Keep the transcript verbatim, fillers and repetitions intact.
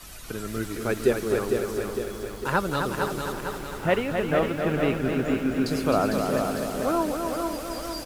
But in the movie, I definitely, I definitely, I have another. How do you know if it's going to be a good movie? It's just what I don't know. Well,